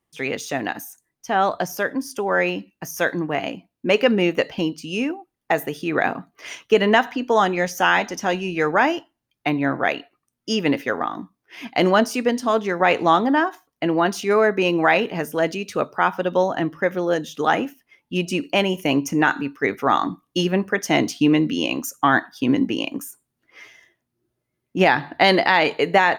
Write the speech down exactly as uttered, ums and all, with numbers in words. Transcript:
history has shown us. Tell a certain story a certain way. Make a move that paints you as the hero. Get enough people on your side to tell you you're right, and you're right, even if you're wrong. And once you've been told you're right long enough, and once your being right has led you to a profitable and privileged life, you do anything to not be proved wrong, even pretend human beings aren't human beings. Yeah, and I, that